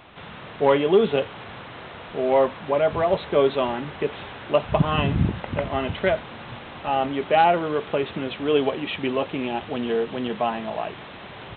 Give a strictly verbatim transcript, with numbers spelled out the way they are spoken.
or you lose it, or whatever else goes on, gets left behind on a trip, um, your battery replacement is really what you should be looking at when you're when you're buying a light.